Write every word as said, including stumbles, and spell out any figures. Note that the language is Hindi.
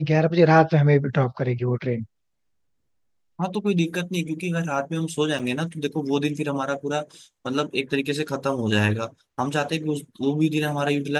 ग्यारह बजे रात में हमें ड्रॉप करेगी वो ट्रेन। हाँ तो कोई दिक्कत नहीं, क्योंकि अगर रात में हम सो जाएंगे ना तो देखो वो दिन फिर हमारा पूरा मतलब एक तरीके से खत्म हो जाएगा। हम चाहते हैं कि उस वो भी दिन हमारा यूटिलाइज